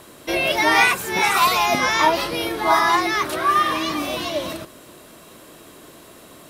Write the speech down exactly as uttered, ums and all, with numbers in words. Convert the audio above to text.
Christmas, everyone.